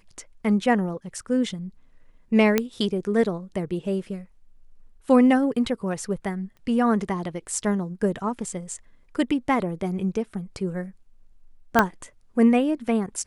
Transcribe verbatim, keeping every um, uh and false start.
neglect and general exclusion, Mary heeded little their behavior. For no intercourse with them, beyond that of external good offices, could be better than indifferent to her. But when they advanced